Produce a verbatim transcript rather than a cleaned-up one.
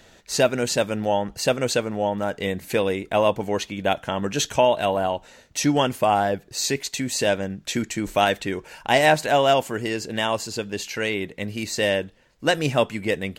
seven oh seven Walnut in Philly, L L Pavorsky dot com, or just call L L, two one five, six two seven, two two five two. I asked L L for his analysis of this trade, and he said, let me help you get an